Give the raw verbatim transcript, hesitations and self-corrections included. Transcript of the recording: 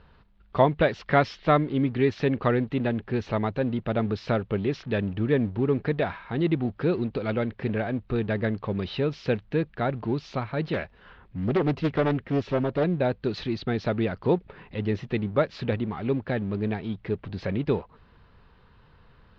Kompleks Kastam, Imigresen, Kuarantin dan Keselamatan di Padang Besar Perlis dan Durian Burung Kedah hanya dibuka untuk laluan kenderaan perdagangan komersial serta kargo sahaja. Menurut Menteri Kawanan Keselamatan Datuk Seri Ismail Sabri Yaakob, agensi terlibat sudah dimaklumkan mengenai keputusan itu.